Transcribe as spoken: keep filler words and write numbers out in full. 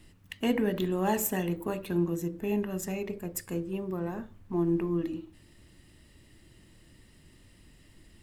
Edward Lowassa alikuwa kiongozi pendwa zaidi katika jimbo la Monduli.